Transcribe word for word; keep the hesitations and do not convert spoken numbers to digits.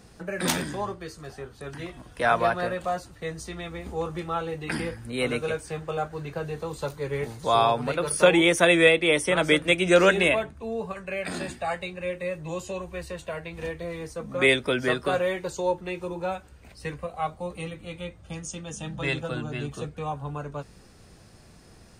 Hundred rupees सौ rupees में सिर्फ सर जी। क्या बात है। हमारे पास फैंसी में भी और भी माल है, देखिए ये अलग अलग सैंपल आपको दिखा देता हूँ सबके रेट। वाह, मतलब सर ये सारी वेरायटी ऐसे ना बेचने की जरूरत नहीं है। टू हंड्रेड से स्टार्टिंग रेट है, दो सौ रूपये से स्टार्टिंग रेट है ये सब। बिल्कुल बिल्कुल रेट शो ऑफ नहीं करूंगा, सिर्फ आपको एक एक फैंसी में सैंपल दिखा दूंगा, देख सकते हो आप हमारे पास।